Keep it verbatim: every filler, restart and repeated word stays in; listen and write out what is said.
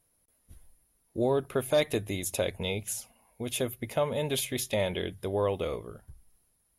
Ward perfected these techniques, which have become industry standard the world over.